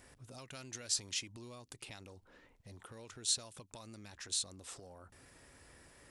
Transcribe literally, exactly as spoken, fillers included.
Without undressing, she blew out the candle and curled herself upon the mattress on the floor.